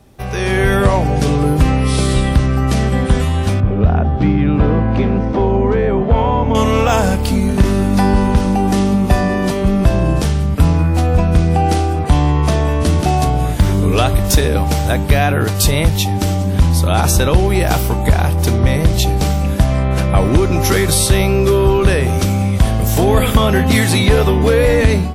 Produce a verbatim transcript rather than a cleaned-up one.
They're on the loose. Well, I'd be looking for a woman like you. Well, I could tell that got her attention, so I said, oh yeah, I forgot to mention, I wouldn't trade a single day for a hundred years the other way.